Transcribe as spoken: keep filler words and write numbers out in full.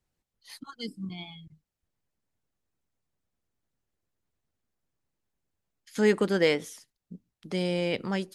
そうですね。そういうことです。で、まあ、一